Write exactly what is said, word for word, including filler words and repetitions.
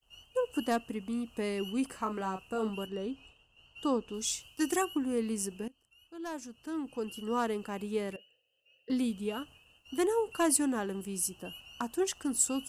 nu putea primi pe Wickham la Pemberley. Totuși, de dragul lui Elizabeth, îl ajută în continuare în carieră. Lydia venea ocazional în vizită, atunci când soțul